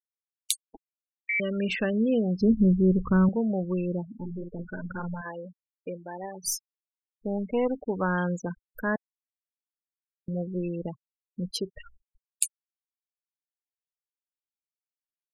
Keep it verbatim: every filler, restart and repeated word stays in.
Enyamaishwa nyingi niziirukanga omu bwira obwira nka nkamaaya, embaraasi kwonka erikubanza kandi omu bwira ni cheetah.